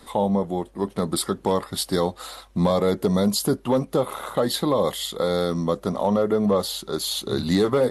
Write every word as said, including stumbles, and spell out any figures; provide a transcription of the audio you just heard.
liggame word ook nou beskikbaar gestel, maar uh, ten minste twintig gijslaars um, wat in aanhouding was, is uh, lewe